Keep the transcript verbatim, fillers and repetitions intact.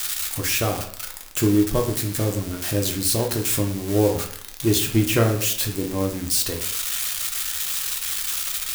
or shot to a Republican government has resulted from the war is to be charged to the northern state.